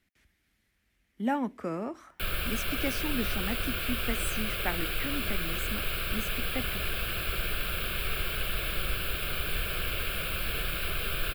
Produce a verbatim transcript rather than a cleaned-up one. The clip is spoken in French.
Là encore, l'explication de son attitude passive par le puritanisme n'explique pas tout.